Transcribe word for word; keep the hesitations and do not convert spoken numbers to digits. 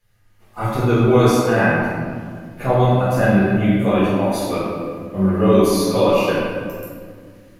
After the war's end, Cowan attended New College, Oxford, on a Rhodes Scholarship.